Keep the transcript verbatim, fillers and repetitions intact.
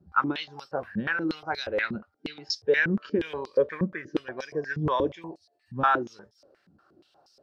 a mais uma Taverna da Tagarela. Eu espero que eu... Eu tava pensando agora que às vezes o áudio vaza.